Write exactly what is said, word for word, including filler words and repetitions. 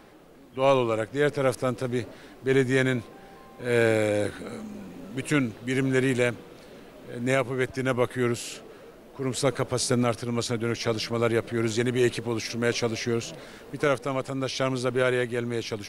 Doğal olarak. Diğer taraftan tabii belediyenin e, bütün birimleriyle e, ne yapıp ettiğine bakıyoruz. Kurumsal kapasitenin artırılmasına dönük çalışmalar yapıyoruz. Yeni bir ekip oluşturmaya çalışıyoruz. Bir taraftan vatandaşlarımızla bir araya gelmeye çalışıyoruz.